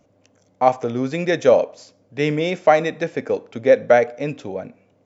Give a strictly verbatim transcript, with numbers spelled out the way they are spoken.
After losing their jobs, they may find it difficult to get back into one.